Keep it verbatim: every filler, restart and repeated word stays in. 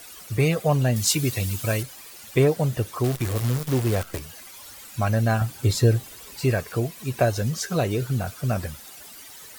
बे online सिबिथायनिफ्राय बे अनथोबखौ बिहरनो लुबैयाखै, मानोना बिसोर जिरादखौ इटाजों सोलायो होनना खोनादों।